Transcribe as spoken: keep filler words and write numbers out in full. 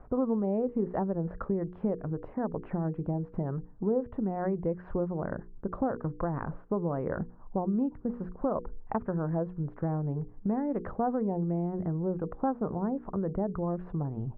The little maid, whose evidence cleared Kit of the terrible charge against him, lived to marry Dick Swiveller, the clerk of Brass, the lawyer, while meek Missus Quilp, after her husband's drowning, married a clever young man and lived a pleasant life on the dead dwarf's money.